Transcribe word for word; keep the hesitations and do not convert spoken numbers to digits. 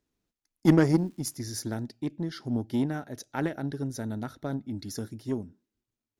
Immerhin ist dieses Land ethnisch homogener als alle anderen seiner Nachbarn in dieser Region.